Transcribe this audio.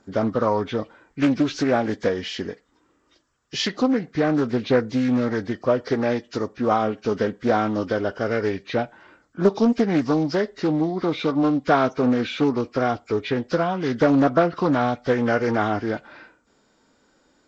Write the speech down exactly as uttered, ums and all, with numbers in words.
d'Ambrogio, l'industriale tessile. Siccome il piano del giardino era di qualche metro più alto del piano della Carareggia, lo conteneva un vecchio muro sormontato nel solo tratto centrale da una balconata in arenaria.